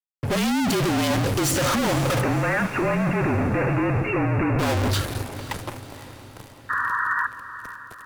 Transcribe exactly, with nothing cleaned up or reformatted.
Wayne Diddle is the home of the last Wayne Diddle that lived in the world.